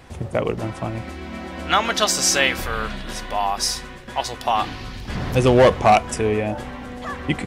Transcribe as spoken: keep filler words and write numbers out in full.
I think that would have been funny. Not much else to say for this boss. Also pot. There's a warp pot too, yeah. You could